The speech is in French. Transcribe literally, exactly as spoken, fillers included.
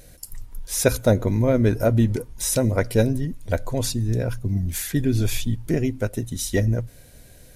Certains comme Mohammed Habib Samrakandi la considèrent comme une philosophie péripatéticienne.